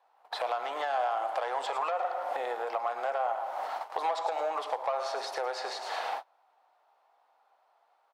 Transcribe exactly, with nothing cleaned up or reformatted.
O sea, la niña traía un celular eh, de la manera pues, más común. Los papás este, a veces